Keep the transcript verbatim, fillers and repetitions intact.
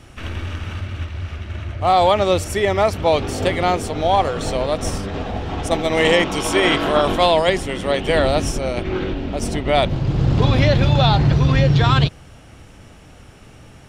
Uh, one of those C M S boats taking on some water, so that's something we hate to see for our fellow racers right there. That's uh, that's too bad. Who hit who out? Who hit Johnny?